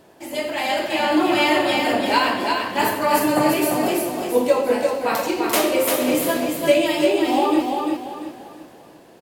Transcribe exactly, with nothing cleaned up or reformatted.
Dizer para ela que ela não era minha candidata nas próximas eleições, porque o partido progressista tem aí em nome